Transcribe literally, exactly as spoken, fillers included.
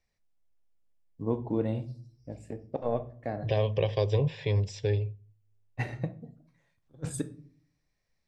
Loucura, hein? Ia ser top, cara. Dava pra fazer um filme disso aí.